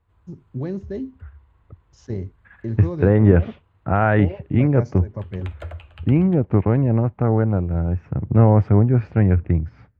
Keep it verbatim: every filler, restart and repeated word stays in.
Wednesday, C. El juego de Stranger. Poder Ay, o La Inga Casa tú. de Papel. Inga tu roña, no está buena la esa. No, según yo es Stranger Things.